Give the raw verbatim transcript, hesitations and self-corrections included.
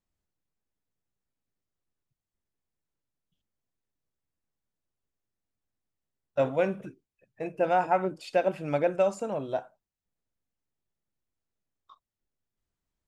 طب وانت، انت بقى حابب تشتغل في المجال ده اصلا ولا لا؟